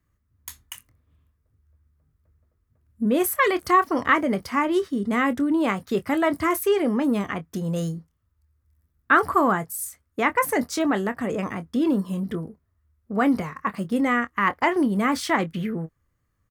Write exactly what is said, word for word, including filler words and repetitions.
Me yasa littafin adana tarihi na duniya ke kallon tasirin manyan addinai? Angkor Wat ya kasance mallakar 'yan addinin Hindu, wanda aka gina a ƙarni na sha biyu.